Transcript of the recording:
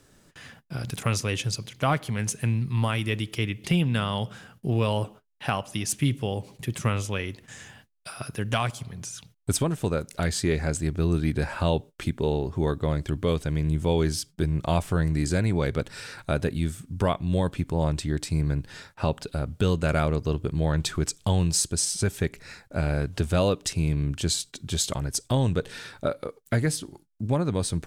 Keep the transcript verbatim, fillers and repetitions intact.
uh, the translations of the documents, and my dedicated team now will help these people to translate uh, their documents. It's wonderful that I C A has the ability to help people who are going through both. I mean, you've always been offering these anyway, but uh, that you've brought more people onto your team and helped uh, build that out a little bit more into its own specific uh, developed team just just on its own. But uh, I guess one of the most important